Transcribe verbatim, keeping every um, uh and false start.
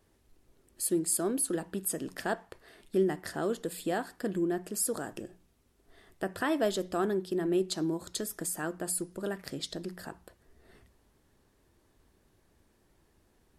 Su insom sulla pizza del crap, il na crausch de fiar che luna tel suradel. Da trai veige tonen china mecha morches che sauta super la cresta del crap.